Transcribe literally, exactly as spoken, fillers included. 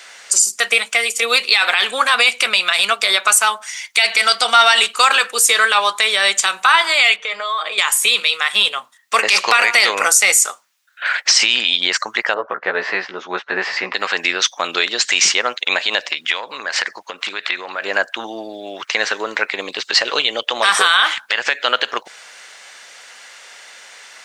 Entonces te tienes que distribuir y habrá alguna vez que me imagino que haya pasado que al que no tomaba licor le pusieron la botella de champaña y al que no, y así me imagino, porque es, es parte del proceso. Sí, y es complicado porque a veces los huéspedes se sienten ofendidos cuando ellos te hicieron. Imagínate, yo me acerco contigo y te digo, Mariana, ¿tú tienes algún requerimiento especial? Oye, no tomo alcohol. Perfecto, no te preocupes.